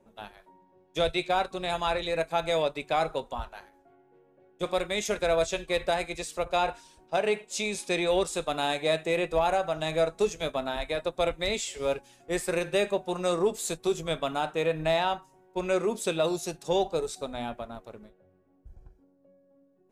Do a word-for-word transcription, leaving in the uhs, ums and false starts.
होना है। जो अधिकार तूने हमारे लिए रखा गया वो अधिकार को पाना है। जो परमेश्वर तेरा वचन कहता है कि जिस प्रकार हर एक चीज तेरी ओर से बनाया गया, तेरे द्वारा बनाया गया और तुझ में बनाया गया, तो परमेश्वर इस हृदय को पूर्ण रूप से तुझ में बना, तेरे नया पूर्ण रूप से लहू से धोकर उसको नया बना। परमेश्वर